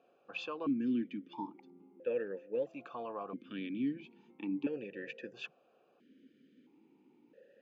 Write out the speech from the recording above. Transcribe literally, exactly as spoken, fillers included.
Marcella Miller DuPont, daughter of wealthy Colorado pioneers and donators to the school.